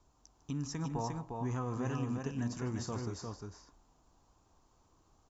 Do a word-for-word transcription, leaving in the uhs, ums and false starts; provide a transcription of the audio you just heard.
In Singapore, in Singapore we have a very limited natural resources. resources.